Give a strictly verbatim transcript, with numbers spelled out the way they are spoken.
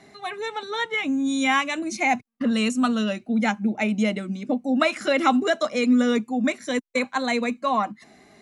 ทำไมเพื่อนมันเลิศอย่างเงี้ย งั้นมึงแชร์ Pinterest มาเลย กูอยากดูไอเดียเดี๋ยวนี้ เพราะกูไม่เคยทำเพื่อตัวเองเลย กูไม่เคยเซฟอะไรไว้ก่อน